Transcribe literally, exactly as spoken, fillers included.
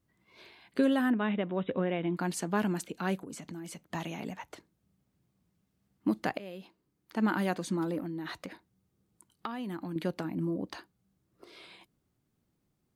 Kyllähän vaihdevuosioireiden kanssa varmasti aikuiset naiset pärjäilevät. Mutta ei, tämä ajatusmalli on nähty. Aina on jotain muuta.